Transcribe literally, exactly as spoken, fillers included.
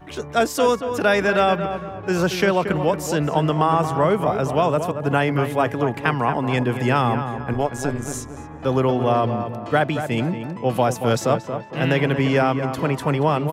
I saw today that um, there's a Sherlock and Watson on the Mars rover as well. That's what the name of, like a little camera on the end of the arm, and Watson's the little um, grabby thing, or vice versa. And they're going to be um, in twenty twenty-one.